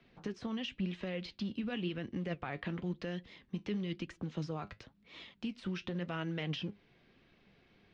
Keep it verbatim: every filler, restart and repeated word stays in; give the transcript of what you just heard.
Wartezone Spielfeld die Überlebenden der Balkanroute mit dem Nötigsten versorgt. Die Zustände waren Menschen